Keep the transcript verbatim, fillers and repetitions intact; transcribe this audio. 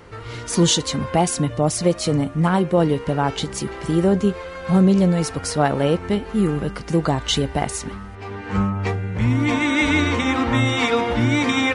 Slušat ćemo pesme posvećene najboljoj pevačici u prirodi, omiljenoj zbog svoje lepe i uvek drugačije pesme.